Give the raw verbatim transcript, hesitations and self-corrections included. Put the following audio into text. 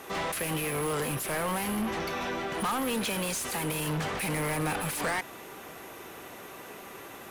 friendly rural environment, Mount Rinjani's stunning panorama of rock